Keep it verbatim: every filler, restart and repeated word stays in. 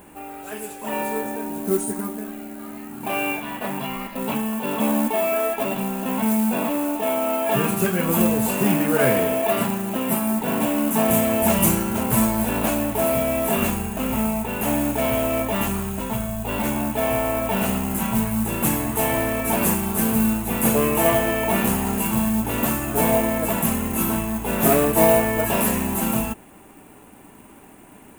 Acoustic, okay? Here's Timmy with a little Stevie Ray.